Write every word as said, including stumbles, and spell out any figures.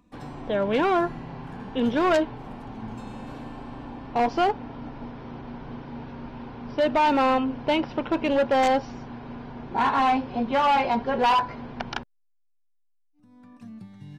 There we are. Enjoy. Also, say bye, Mom. Thanks for cooking with us. Bye. Enjoy and good luck.